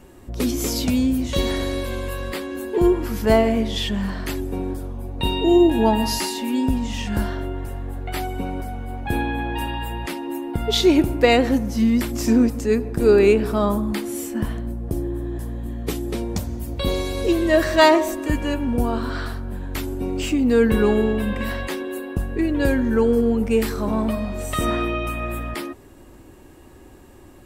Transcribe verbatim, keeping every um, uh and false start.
Qui suis-je? Où vais-je? Où en suis-je? J'ai perdu toute cohérence. Il ne reste de moi qu'une longue, une longue errance.